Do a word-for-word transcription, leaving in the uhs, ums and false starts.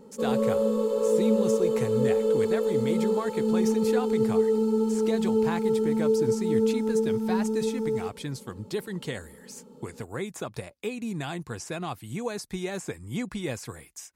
dot com. Seamlessly connect with every major marketplace and shopping cart. Schedule package pickups and see your cheapest and fastest shipping options from different carriers, with rates up to eighty-nine percent off U S P S and U P S rates.